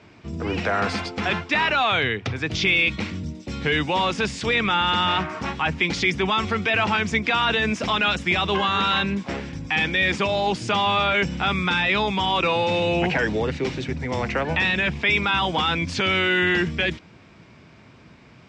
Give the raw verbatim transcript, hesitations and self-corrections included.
I'm embarrassed. A dado. There's a chick who was a swimmer. I think she's the one from Better Homes and Gardens. Oh, no, it's the other one. And there's also a male model. I carry water filters with me while I travel. And a female one too. The